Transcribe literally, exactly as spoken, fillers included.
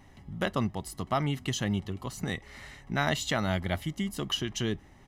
Beton pod stopami, w kieszeni tylko sny. Na ścianach graffiti, co krzyczy: